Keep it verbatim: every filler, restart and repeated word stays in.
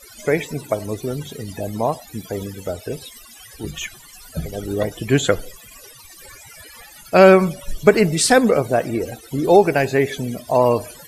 demonstrations by Muslims in Denmark complaining about this, which they have every right to do so. Um, but in December of that year, the Organization of